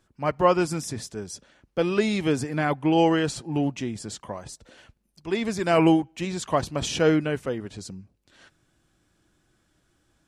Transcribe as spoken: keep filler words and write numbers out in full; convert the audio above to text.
My brothers and sisters, believers in our glorious Lord Jesus Christ. Believers in our Lord Jesus Christ must show no favoritism.